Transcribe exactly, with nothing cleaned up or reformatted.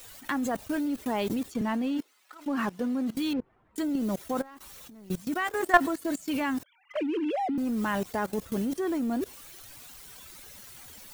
आनजादफोरनिफ्राय मिथिनानै गोमोहाबदोंमोन दि जोंनि नखरा नैजिबा रोजा बोसोर सिगां माल्टा गथ'नि जोलैमोन।